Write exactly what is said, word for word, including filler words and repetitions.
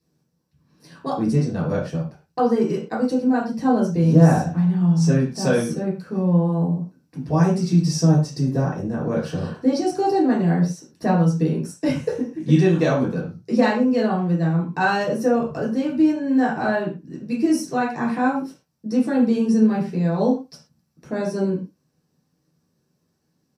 Well, we did in that workshop. Oh, they, are we talking about the tellers beams? Yeah. I know. So, That's so, so cool. Why did you decide to do that in that workshop? They just got on my nerves, tellers beings. You didn't get on with them? Yeah, I didn't get on with them. Uh, so they've been, uh, because like I have different beings in my field present